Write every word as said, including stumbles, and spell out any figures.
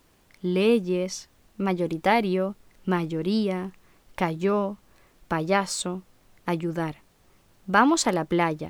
leyes, mayoritario, mayoría, cayó, payaso, ayudar. Vamos a la playa.